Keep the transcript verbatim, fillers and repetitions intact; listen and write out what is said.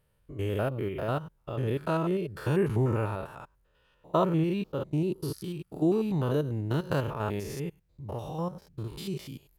मेरा बेटा अमेरिका में घर ढूंढ रहा था और मेरी पत्नी उसकी कोई मदद न कर पाने से बहुत दुखी थी।